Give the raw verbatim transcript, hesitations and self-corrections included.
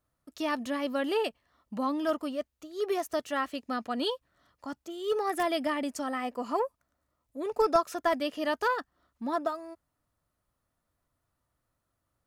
Cab ड्राइभरले बङ्गलोरको यति व्यस्त ट्राफिकमा पनि कति मजाले गाडी चलाएको हौ! उनको दक्षता देखेर त म दङ्ग